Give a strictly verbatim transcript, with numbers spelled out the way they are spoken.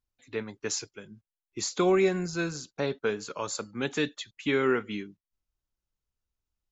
academic discipline, historians' papers are submitted to peer review.